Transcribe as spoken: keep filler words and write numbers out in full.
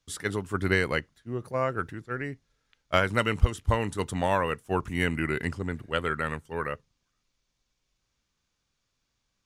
scheduled for today at like two o'clock or two thirty. Uh, has now been postponed till tomorrow at four p.m. due to inclement weather down in Florida.